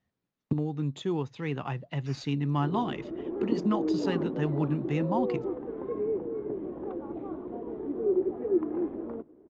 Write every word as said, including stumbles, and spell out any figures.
more than two or three that I've ever seen in my life. But it's not to say that there wouldn't be a market.